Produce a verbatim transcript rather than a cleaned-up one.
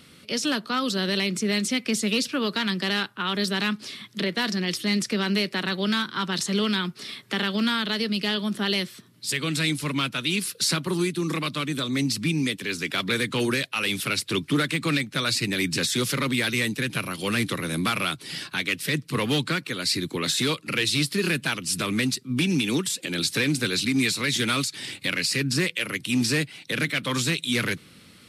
és la causa de la incidència que segueix provocant encara a hores d'ara retards en els trens que van de Tarragona a Barcelona. Tarragona, Ràdio, Miquel González. Segons ha informat Adif, s'ha produït un robatori d'almenys vint metres de cable de coure a la infraestructura que connecta la senyalització ferroviària entre Tarragona i Torredembarra. Aquest fet provoca que la circulació registri retards d'almenys vint minuts en els trens de les línies regionals erre setze, erre quinze, erre catorze i erre